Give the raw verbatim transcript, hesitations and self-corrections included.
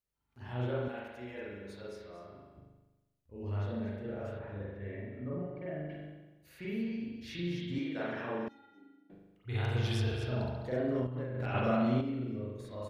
هاجمنا كتير المسلسل، وهاجمنا كتير آخر حلقتين، إنه ممكن في شيء جديد عم يحاول بهذا الجزء. كأنه تعبانين من القصص